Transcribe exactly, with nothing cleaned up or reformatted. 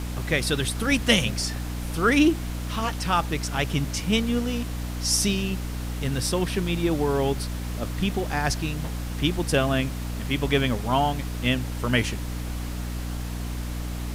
Okay, so there's three things, three hot topics I continually see in the social media worlds of people asking, people telling, and people giving wrong information.